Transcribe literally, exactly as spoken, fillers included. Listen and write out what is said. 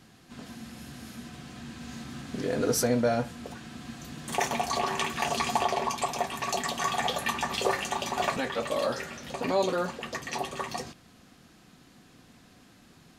Get into the same bath. Connect up our thermometer.